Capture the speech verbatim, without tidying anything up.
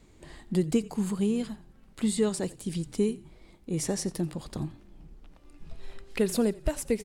de découvrir plusieurs activités, et ça c'est important. Quelles sont les perspectives